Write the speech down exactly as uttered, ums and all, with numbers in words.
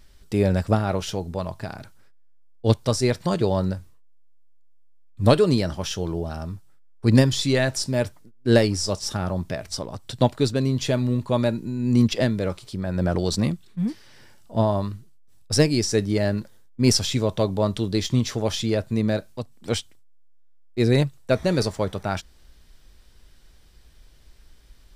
élnek, városokban akár. Ott azért nagyon, nagyon ilyen hasonló ám, hogy nem sietsz, mert leizzadsz három perc alatt. Napközben nincsen munka, mert nincs ember, aki kimenne melózni. Mm. A, az egész egy ilyen, mész a sivatagban, tudod, és nincs hova sietni, mert ott most, ezért, tehát nem ez a fajta társ.